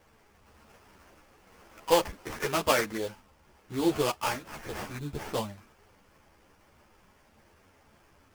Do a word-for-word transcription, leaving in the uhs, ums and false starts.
God ist immer bei dir. Josua eins, Vers sieben bis neun.